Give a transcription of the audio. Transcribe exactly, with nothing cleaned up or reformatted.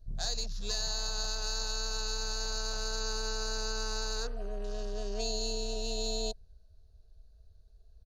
ألف لام ميم